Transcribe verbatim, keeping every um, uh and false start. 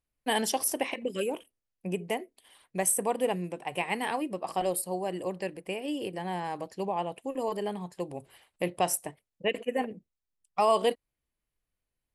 انا أنا شخص بحب اغير جدا. بس برضو لما ببقى جعانه قوي ببقى خلاص، هو الاوردر بتاعي اللي انا بطلبه على طول هو ده اللي انا هطلبه، الباستا. غير كده اه غير